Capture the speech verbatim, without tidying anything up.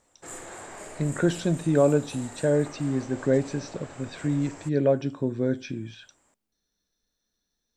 In Christian theology, charity is the greatest of the three theological virtues.